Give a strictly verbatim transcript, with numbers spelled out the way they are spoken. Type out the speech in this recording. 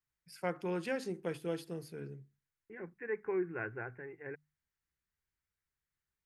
Biz farklı olacağı için ilk başta o açıdan söyledim. Yok, direkt koydular zaten.